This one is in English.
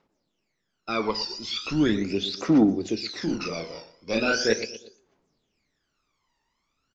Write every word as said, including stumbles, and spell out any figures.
I was screwing the screw with a screwdriver. Then I said,